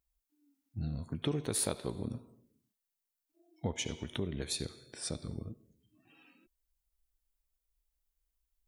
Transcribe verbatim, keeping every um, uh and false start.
Но культура – это саттва гуна. Общая культура для всех – это саттва гуна.